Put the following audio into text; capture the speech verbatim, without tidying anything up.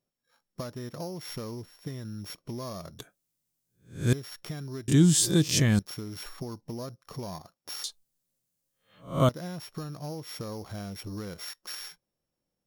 but it also thins blood. This can reduce the chances for blood clots. But aspirin also has risks.